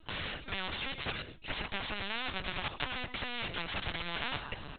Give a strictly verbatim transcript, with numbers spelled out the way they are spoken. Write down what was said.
Mais ensuite, cette personne-là va devoir arrêter dans cet aliment-là